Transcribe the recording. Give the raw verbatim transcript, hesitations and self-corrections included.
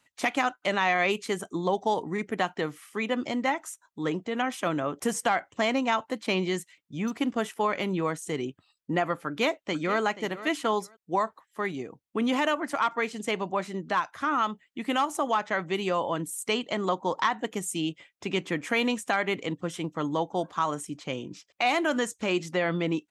Check out N I R H's Local Reproductive Freedom Index, linked in our show note, to start planning out the changes you can push for in your city. Never forget that your elected officials work for you. When you head over to operation save abortion dot com, you can also watch our video on state and local advocacy to get your training started in pushing for local policy change. And on this page, there are many